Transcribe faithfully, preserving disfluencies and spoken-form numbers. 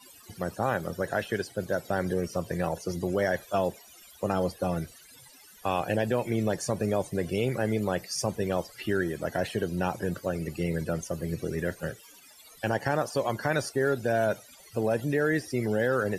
with my time. I was like, I should have spent that time doing something else. This is the way I felt when I was done. Uh, and I don't mean like something else in the game. I mean like something else, period. Like I should have not been playing the game and done something completely different. And I kind of, so I'm kind of scared that the legendaries seem rare and it